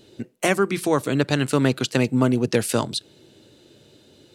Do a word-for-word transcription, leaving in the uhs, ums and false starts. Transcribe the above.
ever before for independent filmmakers to make money with their films.